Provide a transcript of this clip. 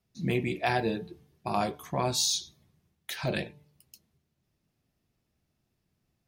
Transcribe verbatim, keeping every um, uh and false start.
may be added by cross-cutting.